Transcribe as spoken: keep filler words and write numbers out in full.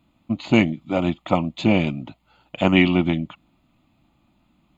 I didn't think that it contained any living